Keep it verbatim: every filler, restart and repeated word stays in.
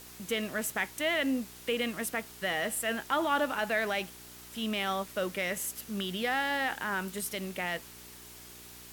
didn't respect it, and they didn't respect this, and a lot of other like female focused media um, just didn't get